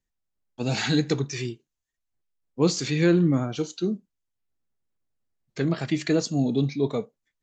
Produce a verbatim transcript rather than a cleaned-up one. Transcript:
بدل اللي انت كنت فيه. بص، في فيلم شفته، فيلم خفيف كده اسمه دونت لوك اب.